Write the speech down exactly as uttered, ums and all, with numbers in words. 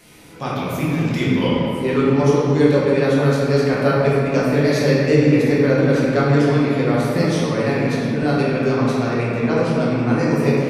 Patrocina el tiempo. Cielo nuboso cubierto, primeras horas sin descartar precipitaciones débiles, temperaturas y cambios muy ligeros, ascenso en aire, se espera una temperatura máxima de veinte grados, una mínima de doce.